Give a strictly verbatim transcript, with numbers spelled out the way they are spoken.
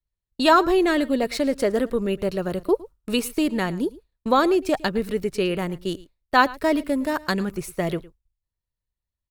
యాభై నాలుగు లక్షల చదరపు మీటర్ల వరకు విస్తీర్ణాన్ని వాణిజ్య అభివృద్ధి చేయడానికి తాత్కాలికంగా అనుమతిస్తారు.